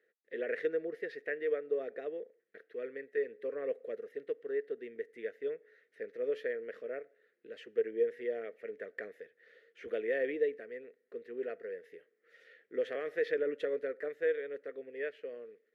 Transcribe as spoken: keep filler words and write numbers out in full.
En la región de Murcia se están llevando a cabo actualmente en torno a los cuatrocientos proyectos de investigación centrados en mejorar la supervivencia frente al cáncer, su calidad de vida y también contribuir a la prevención. Los avances en la lucha contra el cáncer en nuestra comunidad son